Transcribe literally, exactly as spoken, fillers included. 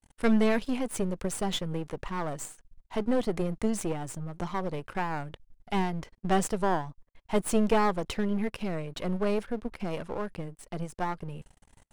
From there he had seen the procession leave the palace, had noted the enthusiasm of the holiday crowd, and, best of all, had seen Galva turn in her carriage and wave her bouquet of orchids at his balcony.